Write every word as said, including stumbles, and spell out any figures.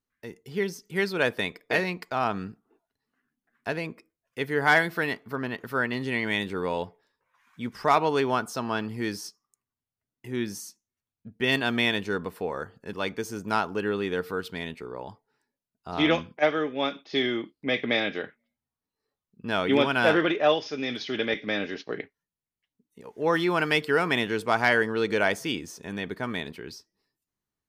Uh, Here's here's what I think. I think um I think if you're hiring for an for an, for an engineering manager role, you probably want someone who's who's been a manager before. It, like this is not literally their first manager role. Um, so you don't ever want to make a manager. No, you, you want wanna, everybody else in the industry to make the managers for you. Or you want to make your own managers by hiring really good I Cs and they become managers.